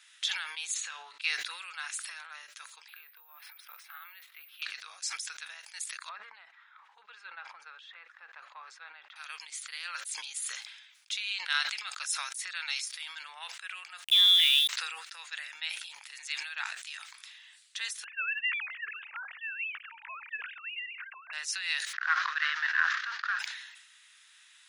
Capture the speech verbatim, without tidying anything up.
Će nam misa u G-duru nastajala je tokom hiljadu osamsto osamnaeste. i hiljadu osamsto devetnaeste. godine, ubrzo nakon završetka takozvane Čarobni strelac mise, čiji nadimak asocira na istoimenu operu na koju u to vreme intenzivno radio. Često vezuje kako vreme nastanka